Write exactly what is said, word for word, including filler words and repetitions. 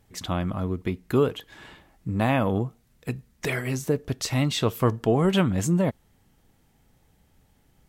week's time I would be good. Now, there is the potential for boredom, isn't there?